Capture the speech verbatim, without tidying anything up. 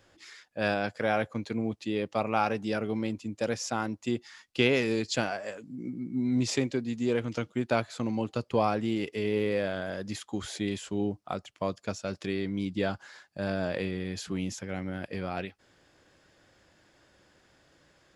eh, creare contenuti e parlare di argomenti interessanti che, cioè, mi sento di dire con tranquillità che sono molto attuali e eh, discussi su altri podcast, altri media eh, e su Instagram e vari.